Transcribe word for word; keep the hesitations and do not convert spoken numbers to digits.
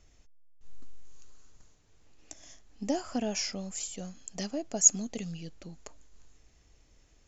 да хорошо все давай посмотрим ютуб